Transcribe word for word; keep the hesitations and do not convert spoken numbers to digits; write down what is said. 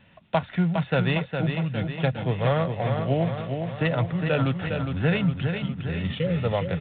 Parce que vous savez, vous savez, de quatre-vingts, en gros, c'est un peu la loterie. Vous avez une, vous avez une chance d'avoir